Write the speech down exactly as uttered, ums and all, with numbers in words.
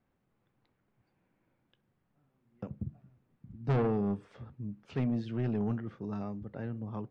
The f- film is really wonderful, uh, but I don't know how